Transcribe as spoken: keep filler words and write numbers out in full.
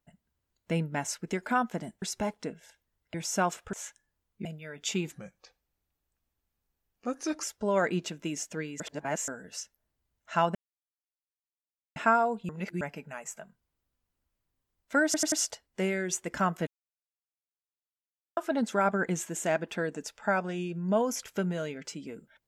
They mess with your confidence, perspective, your self-perception, and your achievement. Let's explore each of these three stressors, how they, how you recognize them. First, there's the confidence. Confidence robber is the saboteur that's probably most familiar to you.